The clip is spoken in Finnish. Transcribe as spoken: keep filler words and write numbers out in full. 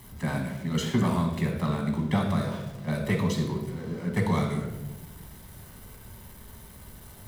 täällä, niin olisi hyvä hankkia tällainen niin kuin data- ja tekosivu, tekoäly